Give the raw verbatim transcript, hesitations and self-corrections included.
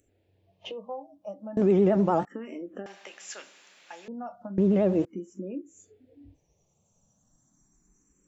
Chu Hong, Edmund William Barker, and Tan Teck Soon. Are you not familiar with these names?